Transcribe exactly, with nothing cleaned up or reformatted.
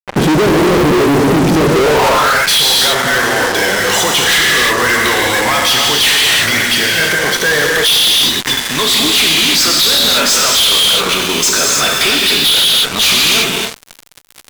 Но в случае Льюиса Беннера, ставшего, как уже было сказано, агентом, нашумел.